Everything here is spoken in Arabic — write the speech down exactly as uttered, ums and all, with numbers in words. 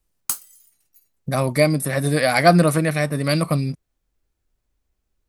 ده هو جامد في الحته دي، عجبني رافينيا في الحته دي مع انه كان